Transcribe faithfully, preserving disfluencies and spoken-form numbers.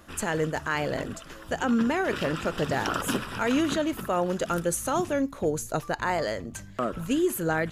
in the island. The American crocodiles are usually found on the southern coast of the island. These large